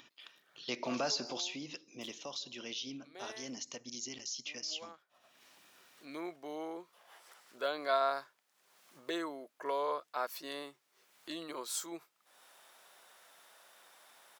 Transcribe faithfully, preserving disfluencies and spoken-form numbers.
Les combats se poursuivent, mais les forces du régime parviennent à stabiliser la situation. Nubo, Danga, Beu, Clo, Afien, Ignosu.